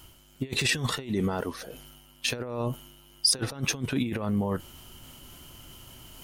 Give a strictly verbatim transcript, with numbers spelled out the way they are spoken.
یکیشون خیلی معروفه. چرا؟ صرفاً چون تو ایران مرد.